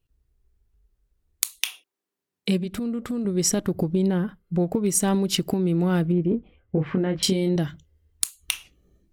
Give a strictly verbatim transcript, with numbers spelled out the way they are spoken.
Ebitundutundu bisatu ku bina bw'okubisaamu kikumi mu abiri ofuna kyenda.